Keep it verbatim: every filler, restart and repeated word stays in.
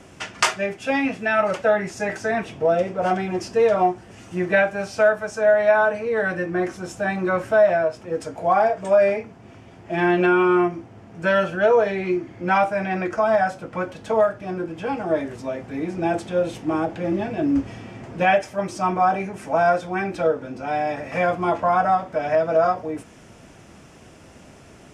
They've changed now to a thirty-six inch blade, but I mean, it's still, you've got this surface area out here that makes this thing go fast. It's a quiet blade, and um, there's really nothing in the class to put the torque into the generators like these, and that's just my opinion, and that's from somebody who flies wind turbines. I have my product, I have it up. We've